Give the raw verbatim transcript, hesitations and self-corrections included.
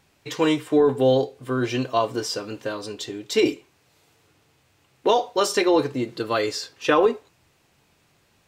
twenty-four volt version of the seven thousand two T. Well, let's take a look at the device, shall we?